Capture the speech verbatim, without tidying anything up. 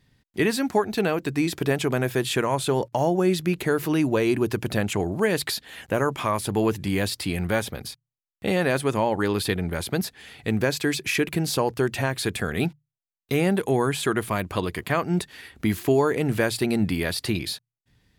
It is important to note that these potential benefits should also always be carefully weighed with the potential risks that are possible with D S T investments. And as with all real estate investments, investors should consult their tax attorney and or certified public accountant before investing in D S Ts.